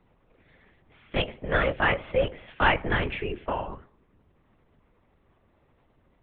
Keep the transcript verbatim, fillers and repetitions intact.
six nine five six five nine three four.